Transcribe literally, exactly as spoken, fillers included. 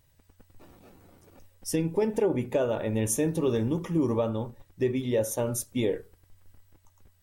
Se encuentra ubicada en el centro del núcleo urbano de Villa Saint-Pierre.